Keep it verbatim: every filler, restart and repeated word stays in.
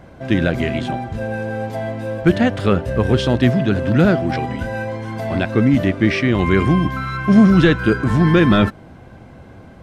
et la guérison. Peut-être ressentez-vous de la douleur aujourd'hui. On a commis des péchés envers vous, ou vous vous êtes vous-même